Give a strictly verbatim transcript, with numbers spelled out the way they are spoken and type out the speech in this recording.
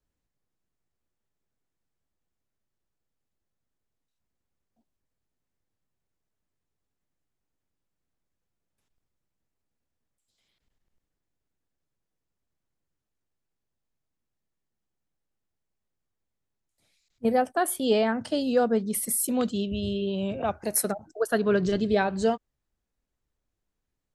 In realtà sì, e anche io per gli stessi motivi apprezzo tanto questa tipologia di viaggio.